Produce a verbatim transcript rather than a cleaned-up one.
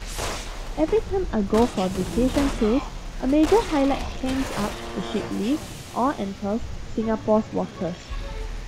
Every time I go for a vacation cruise, a major highlight hangs up the ship leaves or enters Singapore's waters.